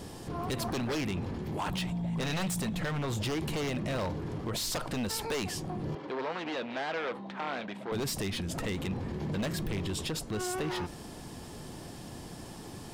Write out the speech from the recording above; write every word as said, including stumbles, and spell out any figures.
It's been waiting, watching. In an instant, terminals J, K, and L were sucked into space. It will only be a matter of time before this station is taken. The next pages just list stations.